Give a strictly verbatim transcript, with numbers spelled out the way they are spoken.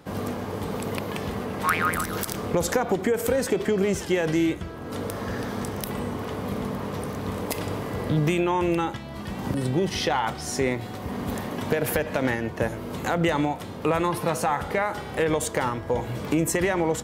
Lo scappo più è fresco e più rischia di, di non sgusciarsi perfettamente. Abbiamo la nostra sacca e lo scampo. Inseriamo lo